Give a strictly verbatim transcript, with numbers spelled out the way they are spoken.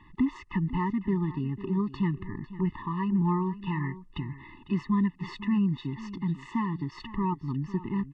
This compatibility of ill temper with high moral character is one of the strangest and saddest problems of ethics.